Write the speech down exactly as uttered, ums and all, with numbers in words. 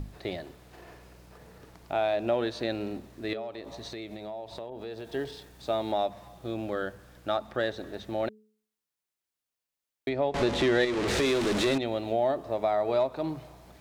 ten. I notice in the audience this evening also visitors, some of whom were not present this morning. We hope that you're able to feel the genuine warmth of our welcome